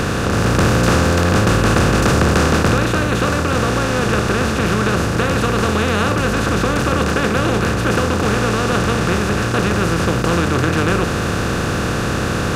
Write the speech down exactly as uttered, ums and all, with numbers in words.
Então é isso aí, só lembrando, amanhã, dia treze de julho, às dez horas da manhã, abre as inscrições para o treinão especial do Corrida lá da Rampage, Adidas de São Paulo e do Rio de Janeiro.